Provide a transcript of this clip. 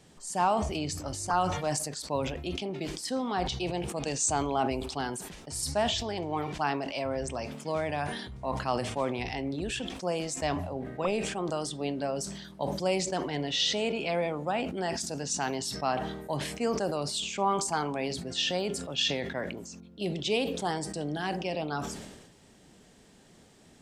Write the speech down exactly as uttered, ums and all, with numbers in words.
Southeast or southwest exposure, it can be too much even for these sun-loving plants, especially in warm climate areas like Florida or California, and you should place them away from those windows or place them in a shady area right next to the sunny spot, or filter those strong sun rays with shades or sheer curtains. If jade plants do not get enough